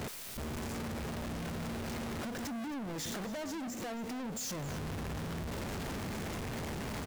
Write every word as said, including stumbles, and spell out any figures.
Как ты думаешь, когда жизнь станет лучше?